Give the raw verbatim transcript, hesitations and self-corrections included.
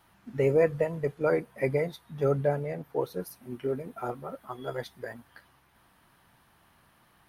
They were then deployed against Jordanian forces, including armor on the West Bank.